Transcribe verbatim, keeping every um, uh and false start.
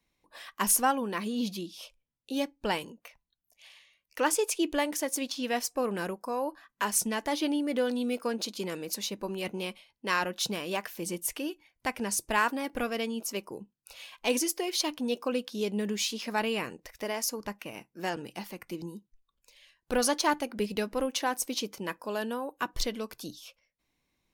a svalů na hýždích je plank. Klasický plank se cvičí ve vzporu na rukou a s nataženými dolními končetinami, což je poměrně náročné jak fyzicky, tak na správné provedení cviku. Existuje však několik jednodušších variant, které jsou také velmi efektivní. Pro začátek bych doporučila cvičit na kolenou a předloktích.